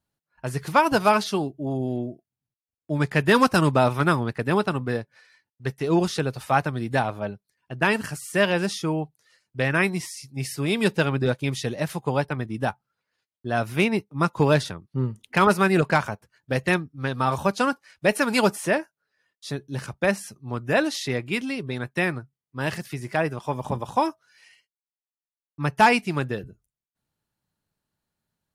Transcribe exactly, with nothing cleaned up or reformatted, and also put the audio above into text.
אז זה כבר דבר שהוא, הוא, הוא מקדם אותנו בהבנה, הוא מקדם אותנו ב, בתיאור של תופעת המדידה, אבל עדיין חסר איזשהו, בעיניי ניס, ניסויים יותר מדויקים של איפה קורית המדידה. להבין מה קורה שם. Mm. כמה זמן היא לוקחת. בהתאם מערכות שונות. בעצם אני רוצה לחפש מודל שיגיד לי, בהינתן מערכת פיזיקלית וכו וכו וכו, מתי היא תימדד.